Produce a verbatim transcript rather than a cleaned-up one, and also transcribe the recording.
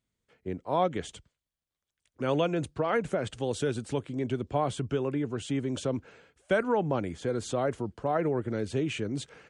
in August. Now, London's Pride Festival says it's looking into the possibility of receiving some federal money set aside for pride organizations